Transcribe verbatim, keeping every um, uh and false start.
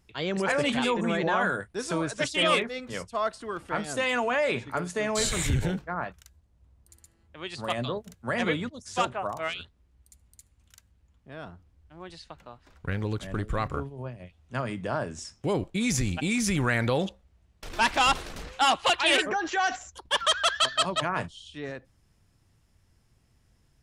I am with I don't even know who right you now. are. This so is this Minx talks to her fans. I'm staying away. I'm staying away from people. God. Everyone just Randall? Fuck off. Randall, Everyone you look so off, proper. Right? Yeah. Everyone just fuck off. Randall looks Randall, pretty proper. Move away. No, he does. Whoa, easy, easy, Randall. Back off. Oh, fuck you. I heard gunshots. Oh, God. Shit.